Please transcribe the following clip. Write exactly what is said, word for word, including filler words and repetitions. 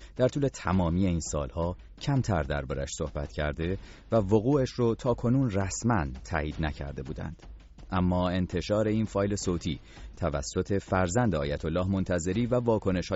در طول تمامی این سالها کمتر دربارش صحبت کرده و وقوعش رو تا کنون رسما تایید نکرده بودند. اما انتشار این فایل صوتی توسط فرزند آیت الله منتظری و واکنش